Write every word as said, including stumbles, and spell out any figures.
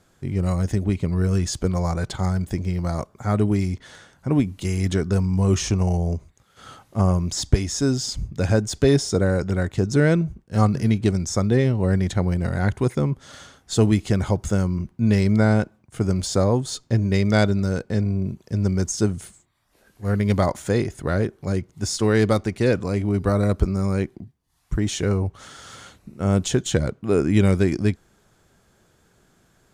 You know, I think we can really spend a lot of time thinking about how do we, how do we gauge the emotional um, spaces, the headspace that our, that our kids are in on any given Sunday or anytime we interact with them, so we can help them name that for themselves and name that in the, in, in the midst of learning about faith, right? Like the story about the kid, like we brought it up in the like pre-show uh, chit chat, you know, the, the,